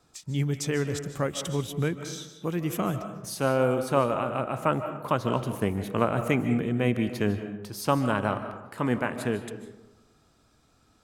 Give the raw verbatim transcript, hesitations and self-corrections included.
New materialist approach towards MOOCs. What did you find? So, so I, I found quite a lot of things, but I think maybe to, to sum that up, coming back to